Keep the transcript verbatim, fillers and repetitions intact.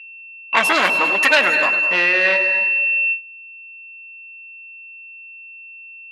あ、そうなんだ。持って帰るんだ。へえ。